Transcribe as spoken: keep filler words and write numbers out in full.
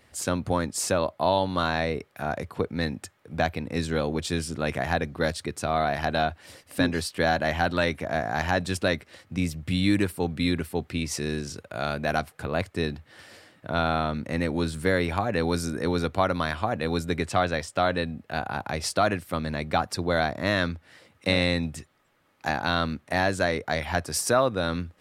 some point sell all my uh, equipment back in Israel, which is like I had a Gretsch guitar, I had a Fender Strat, I had like I, I had just like these beautiful, beautiful pieces uh, that I've collected, um, and it was very hard. It was it was a part of my heart. It was the guitars I started uh, I started from, and I got to where I am, and um, as I, I had to sell them,